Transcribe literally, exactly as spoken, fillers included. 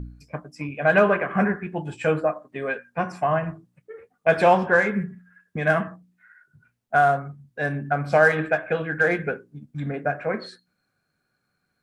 cup of tea. And I know like a hundred people just chose not to do it. That's fine. That's y'all's grade, you know? Um, and I'm sorry if that kills your grade, but you made that choice.